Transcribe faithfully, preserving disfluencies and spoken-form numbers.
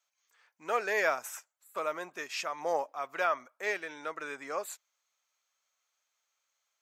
No leas solamente llamó a Abraham él en el nombre de Dios,